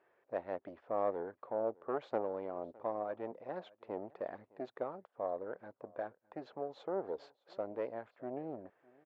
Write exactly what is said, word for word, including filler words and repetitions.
The happy father called personally on Pod and asked him to act as godfather at the baptismal service Sunday afternoon,